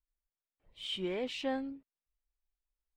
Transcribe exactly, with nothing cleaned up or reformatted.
学生